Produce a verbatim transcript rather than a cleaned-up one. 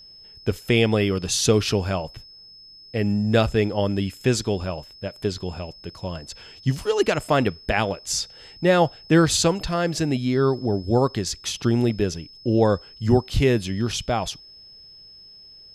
the family or the social health, and nothing on the physical health. That physical health declines. You've really got to find a balance. Now, there are some times in the year where work is extremely busy, or your kids or your spouse